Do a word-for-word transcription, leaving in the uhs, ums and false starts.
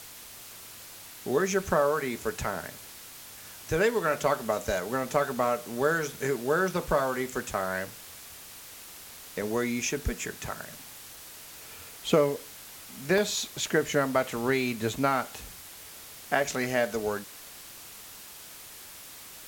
Where's your priority for time? Today we're going to talk about that. We're going to talk about where's where's the priority for time and where you should put your time. So this scripture I'm about to read does not actually have the word